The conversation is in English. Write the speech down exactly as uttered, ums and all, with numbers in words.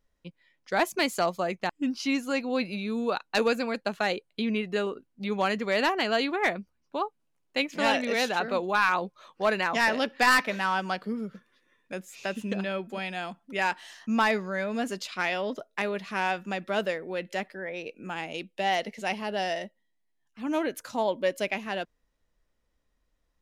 dress myself like that. And she's like, well, you, I wasn't worth the fight. You needed to, you wanted to wear that and I let you wear it. Well, thanks for yeah, letting me wear that. True. But wow, what an outfit. Yeah, I look back and now I'm like, ooh, that's, that's yeah. no bueno. Yeah. My room as a child, I would have, my brother would decorate my bed because I had a, I don't know what it's called, but it's like I had a